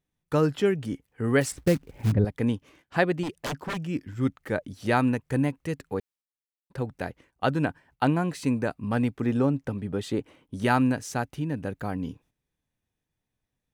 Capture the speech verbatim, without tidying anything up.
ꯀꯜꯆꯔꯒꯤ ꯔꯦꯁꯄꯦꯛ ꯍꯦꯟꯒꯠꯂꯛꯀꯅꯤ ꯍꯥꯏꯕꯗꯤ ꯑꯩꯈꯣꯏꯒꯤ ꯔꯨꯠꯀ ꯌꯥꯝꯅ ꯀꯟꯅꯦꯛꯇꯦꯗ ꯑꯣꯏ ꯃꯊꯧ ꯇꯥꯏ ꯑꯗꯨꯅ ꯑꯉꯥꯡꯁꯤꯡꯗ ꯃꯅꯤꯄꯨꯔꯤ ꯂꯣꯟ ꯇꯝꯕꯤꯕꯁꯦ ꯌꯥꯝꯅ ꯁꯥꯊꯤꯅ ꯗꯔꯀꯥꯔꯅꯤ꯫